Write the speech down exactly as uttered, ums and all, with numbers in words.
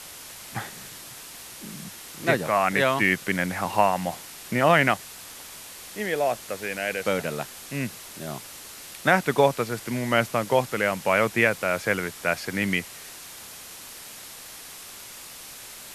tikaanityyppinen ihan haamo. Niin aina nimilaatta siinä edessä. Pöydällä. Mm. Joo. Lähtökohtaisesti mun mielestä on kohteliaampaa jo tietää ja selvittää se nimi